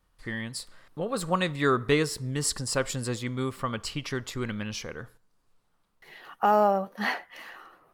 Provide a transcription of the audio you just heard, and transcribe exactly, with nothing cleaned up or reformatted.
experience. What was one of your biggest misconceptions as you moved from a teacher to an administrator? Oh,